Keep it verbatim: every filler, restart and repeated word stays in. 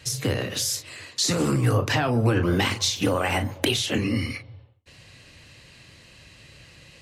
Yes, soon your power will match your ambition.